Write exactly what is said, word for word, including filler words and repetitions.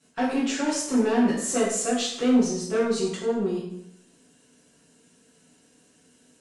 I could trust a man that said such things as those you told me.